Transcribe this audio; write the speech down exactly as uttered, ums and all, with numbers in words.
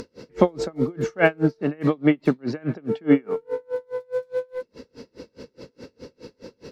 I told some good friends, enabled me to present them to you.